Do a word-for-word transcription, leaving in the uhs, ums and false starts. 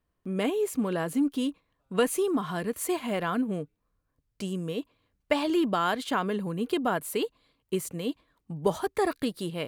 میں اس ملازم کی وسیع مہارت سے حیران ہوں۔ ٹیم میں پہلی بار شامل ہونے کے بعد سے اس نے بہت ترقی کی ہے۔